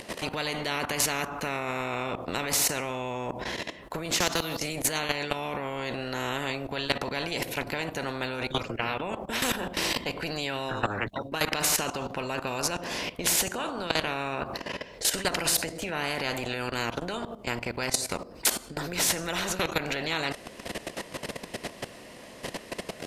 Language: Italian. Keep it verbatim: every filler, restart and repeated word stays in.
di quale data esatta avessero cominciato ad utilizzare l'oro in, in quell'epoca lì, e francamente non me lo ricordavo e quindi ho, ho bypassato un po' la cosa. Il secondo era sulla prospettiva aerea di Leonardo, e anche questo non mi è sembrato congeniale.